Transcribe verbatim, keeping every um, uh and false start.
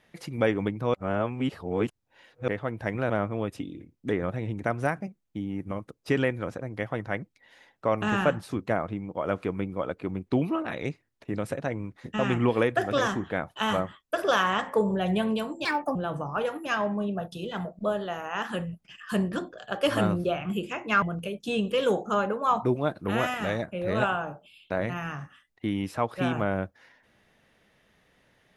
trình bày của mình thôi, nó bị khối cái hoành thánh là nào, xong rồi chị để nó thành hình tam giác ấy thì nó trên lên thì nó sẽ thành cái hoành thánh. Còn cái phần À, sủi cảo thì gọi là kiểu mình gọi là kiểu mình túm nó lại ấy, thì nó sẽ thành, sau mình à, luộc lên thì nó tức sẽ sủi là cảo. Vâng. à, tức là cùng là nhân giống nhau, cùng là vỏ giống nhau, nhưng mà chỉ là một bên là hình hình thức, ờ, cái Vâng, hình dạng thì khác nhau, mình cái chiên cái luộc thôi đúng không? đúng ạ, đúng ạ, đấy À, ạ, hiểu thế ạ. rồi. Đấy, À, thì sau khi rồi. mà